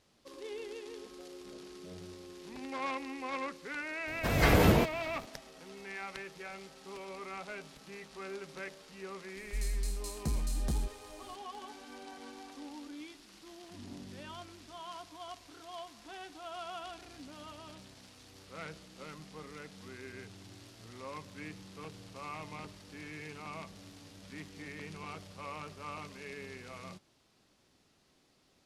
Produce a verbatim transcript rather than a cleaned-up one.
Mamma lo c'era, ne avete ancora di quel vecchio vino? Oh, Turizzu è andato a provvederne. È sempre qui, l'ho visto stamattina vicino a casa mia.